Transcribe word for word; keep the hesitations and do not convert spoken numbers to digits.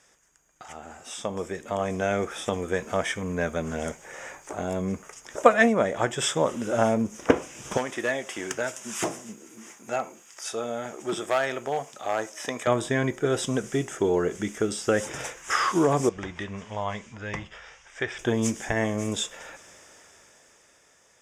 Uh, some of it I know, some of it I shall never know. Um, but anyway, I just thought um, pointed out to you that that uh, was available. I think I was the only person that bid for it because they probably didn't like the fifteen pounds